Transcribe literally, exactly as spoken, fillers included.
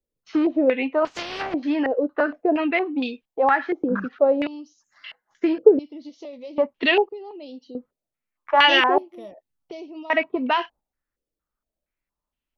Te juro. Então você imagina o tanto que eu não bebi. Eu acho assim, que foi uns cinco litros de cerveja tranquilamente. E aí teve, Caraca. teve uma hora que bateu.